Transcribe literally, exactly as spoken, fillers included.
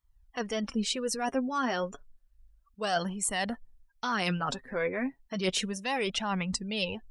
Evidently she was rather wild. "Well," he said, "I am not a courier, and yet she was very charming to me.